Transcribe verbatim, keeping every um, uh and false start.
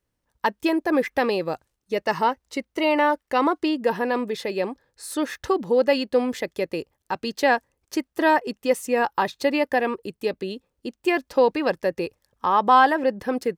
अत्यन्तमिष्टमेव यतः चित्रेण कमपि गहनं विषयं सुष्ठु बोधयितुं शक्यते अपि च चित्र इत्यस्य आश्चर्यकरम् इत्यपि इत्यर्थोपि वर्तते आबालवृद्धं चित्रं